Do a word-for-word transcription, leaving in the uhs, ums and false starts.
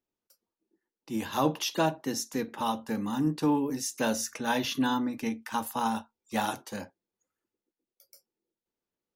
Die Hauptstadt des Departamento ist das gleichnamige Cafayate.